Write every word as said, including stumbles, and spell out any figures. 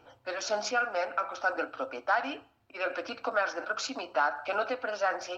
però essencialment al costat del propietari i del petit comerç de proximitat que no té presència